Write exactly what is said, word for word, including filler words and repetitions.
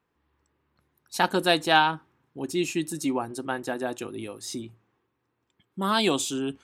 下课在家，我继续自己玩这扮家家酒的游戏。妈有时